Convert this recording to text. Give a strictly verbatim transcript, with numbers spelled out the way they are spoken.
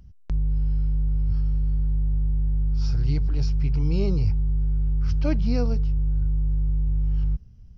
Слиплись пельмени. Что делать?